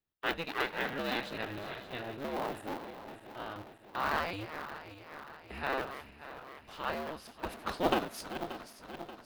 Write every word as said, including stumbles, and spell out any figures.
I think I, I really actually have no idea, and I realize that um, I have piles of clothes